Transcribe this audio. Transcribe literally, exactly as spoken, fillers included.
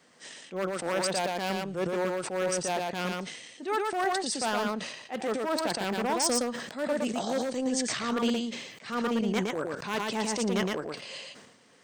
Dork Forest dot com, the Dork Forest dot com. The Dork Forest is found at Dork Forest dot com, but also part of the All Things Comedy, Comedy Network, podcasting network.